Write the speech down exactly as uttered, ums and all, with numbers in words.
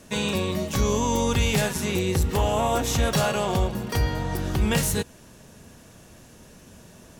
اینجوری عزیز باشه برام مثل